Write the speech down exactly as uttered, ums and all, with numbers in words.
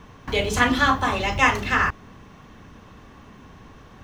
เดี๋ยวดิฉันพาไปแล้วกันค่ะ